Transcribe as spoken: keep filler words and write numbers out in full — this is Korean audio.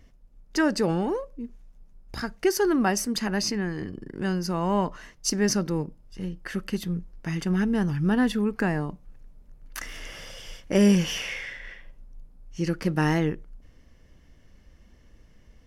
어쩌죠? 밖에서는 말씀 잘하시면서 집에서도 그렇게 좀 말 좀 하면 얼마나 좋을까요? 에휴, 이렇게 말